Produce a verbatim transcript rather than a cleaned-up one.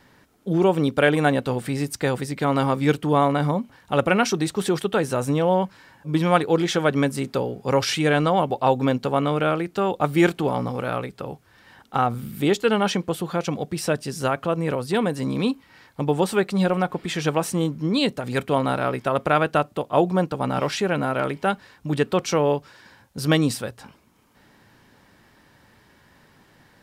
úrovni prelínania toho fyzického, fyzikálneho a virtuálneho. Ale pre našu diskusiu, už toto aj zaznelo, by sme mali odlišovať medzi tou rozšírenou alebo augmentovanou realitou a virtuálnou realitou. A vieš teda našim poslucháčom opísať základný rozdiel medzi nimi? Lebo vo svojej knihe rovnako píše, že vlastne nie je tá virtuálna realita, ale práve táto augmentovaná, rozšírená realita bude to, čo zmení svet.